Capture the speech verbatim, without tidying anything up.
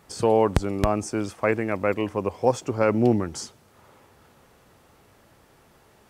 swords and lances fighting a battle for the horse to have movements.